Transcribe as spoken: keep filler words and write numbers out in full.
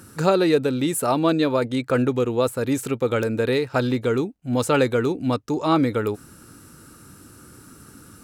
ಮೇಘಾಲಯದಲ್ಲಿ ಸಾಮಾನ್ಯವಾಗಿ ಕಂಡುಬರುವ ಸರೀಸೃಪಗಳೆಂದರೆ ಹಲ್ಲಿಗಳು, ಮೊಸಳೆಗಳು ಮತ್ತು ಆಮೆಗಳು.